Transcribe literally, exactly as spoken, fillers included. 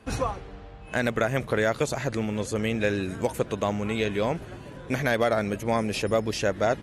أنا إبراهيم قرياقص، أحد المنظمين للوقفة التضامنية اليوم. نحن عبارة عن مجموعة من الشباب والشابات